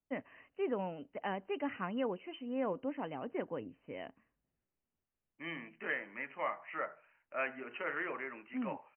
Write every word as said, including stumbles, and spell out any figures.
是这种呃这个行业我确实也有多少了解过一些。嗯，对，没错，是呃有确实有这种机构，